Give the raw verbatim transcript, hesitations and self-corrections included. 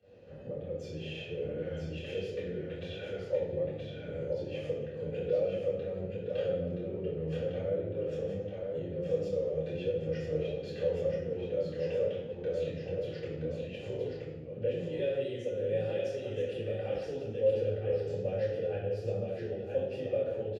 Man hat sich, äh, sich festgelegt, ob man äh, sich von komplett trennen oder nur verteilen dürfen. Jedenfalls erwarte ich ein Versprechen des Kaufversprechen, das gestattet, das Licht vorzustimmen, das Licht vorzustimmen. Wenn wir, wie von der Mehrheit in der Kiewer Praxis und heute also zum Beispiel eine Zusammenführung von Kiewer Quote